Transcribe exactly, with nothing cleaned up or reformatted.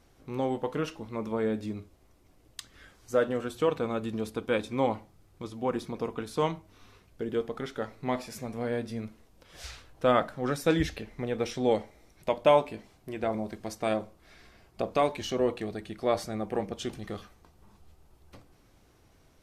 новую покрышку на два и один. Задняя уже стертая на один девяносто пять, но в сборе с мотор-колесом придет покрышка Maxxis на два и один. Так, уже солишки мне дошло. Топталки, недавно вот их поставил. Топталки широкие, вот такие классные на промподшипниках.